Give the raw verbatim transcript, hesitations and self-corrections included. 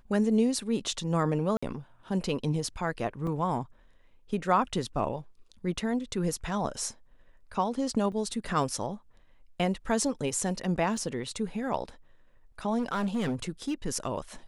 When the news reached Norman William, hunting in his park at Rouen, he dropped his bow, returned to his palace, called his nobles to council, and presently sent ambassadors to Harold, calling on him to keep his oath